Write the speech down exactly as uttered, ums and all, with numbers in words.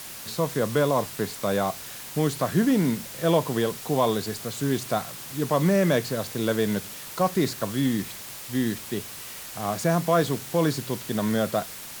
Sofia Belorfista ja muista hyvin elokuvallisista syistä jopa meemeiksi asti levinnyt katiskavyyhti. Sehän paisui poliisitutkinnan myötä